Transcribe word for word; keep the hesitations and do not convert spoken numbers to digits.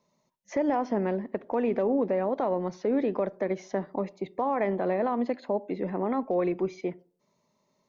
Selle asemel, et kolida uude ja odavamasse üürikorterisse, ostis paar endale elamiseks hoopis ühe vana koolibussi.